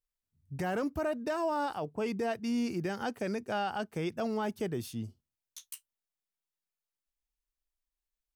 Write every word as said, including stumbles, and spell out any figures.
Garin farar dawa akwai daɗi idan aka niƙa aka yi ɗan wake da shi.